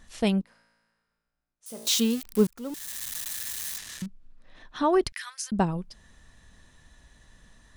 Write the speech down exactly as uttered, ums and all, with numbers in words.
Think, said she with gloom, how it comes about